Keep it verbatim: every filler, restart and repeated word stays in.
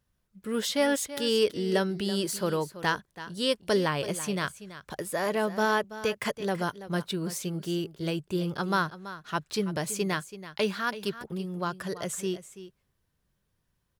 ꯕ꯭ꯔꯨꯁꯦꯜꯁꯀꯤ ꯂꯝꯕꯤ ꯁꯣꯔꯣꯛꯇ ꯌꯦꯛꯄ ꯂꯥꯏ ꯑꯁꯤꯅ ꯐꯖꯔꯕ ꯇꯦꯛꯈꯠꯂꯕ ꯃꯆꯨꯁꯤꯡꯒꯤ ꯂꯩꯇꯦꯡ ꯑꯃ ꯍꯥꯞꯆꯤꯟꯕ ꯑꯁꯤꯅ ꯑꯩꯍꯥꯛꯀꯤ ꯄꯨꯛꯅꯤꯡ ꯋꯥꯈꯜ ꯑꯁꯤ